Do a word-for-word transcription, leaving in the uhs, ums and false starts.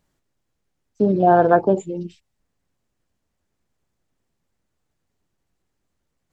Sí, la verdad que sí.